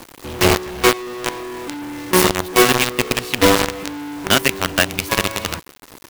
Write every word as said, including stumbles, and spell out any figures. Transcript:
その剣って苦しみはなぜ簡単に見捨てることなく